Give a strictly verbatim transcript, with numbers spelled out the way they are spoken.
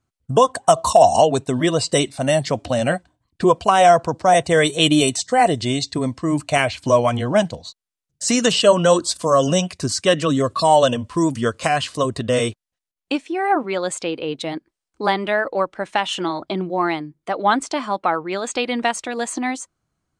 Book a call with the Real Estate Financial Planner to apply our proprietary eighty-eight strategies to improve cash flow on your rentals. See the show notes for a link to schedule your call and improve your cash flow today. If you're a real estate agent, lender, or professional in Warren that wants to help our real estate investor listeners,